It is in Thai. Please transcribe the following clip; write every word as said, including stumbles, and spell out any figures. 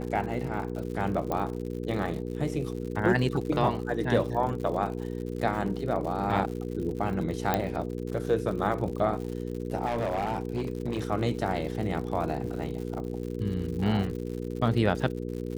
การให้ทานเอ่อการแบบว่ายังไงอะให้สิ่งของอาอุ๊ยอันนี้ถูกสิ่งต้องของอาจจะใเกี่ยวข้ช่องแต่ว่าการที่แบบว่าๆครับถือรูปปั้นน่ะไม่ใช่อะครับก็คือส่วนมากผมก็จะเอาแบบว่าเฮ้ยมีเขาในใจแค่เนี้ยพอแล้วอะไรอย่างเงี้ยครับผมอืใช่มบางทีแบบถ้า